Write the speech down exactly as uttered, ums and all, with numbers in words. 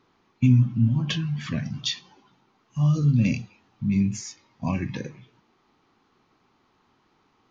In modern French, "aulnay" means altar.